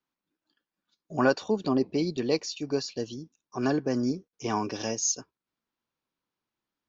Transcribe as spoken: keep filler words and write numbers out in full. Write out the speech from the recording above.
On la trouve dans les pays de l'ex-Yougoslavie, en Albanie et en Grèce.